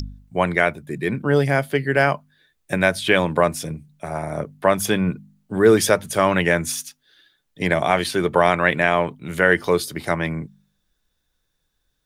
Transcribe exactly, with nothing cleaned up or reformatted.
one guy that they didn't really have figured out, and that's Jalen Brunson. Uh, Brunson really set the tone against, you know, obviously LeBron right now, very close to becoming